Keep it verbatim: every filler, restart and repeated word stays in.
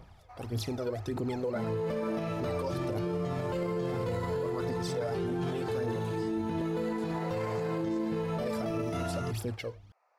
porque siento que me estoy comiendo una, una costra, por más que sea muy rica y me deja muy satisfecho.